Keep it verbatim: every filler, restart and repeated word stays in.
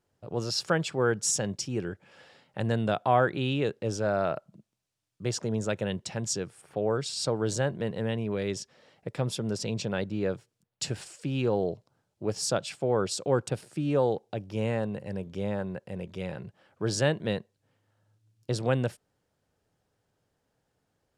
well, this French word sentir, and then the re is a basically means like an intensive force. So resentment, in many ways, it comes from this ancient idea of to feel with such force, or to feel again and again and again. Resentment is when the